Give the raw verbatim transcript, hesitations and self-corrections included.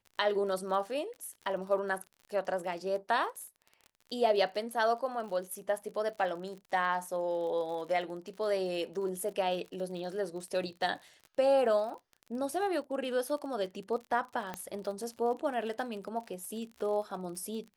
algunos muffins, a lo mejor unas que otras galletas, y había pensado como en bolsitas tipo de palomitas o de algún tipo de dulce que a los niños les guste ahorita, pero no se me había ocurrido eso como de tipo tapas, entonces puedo ponerle también como quesito, jamoncito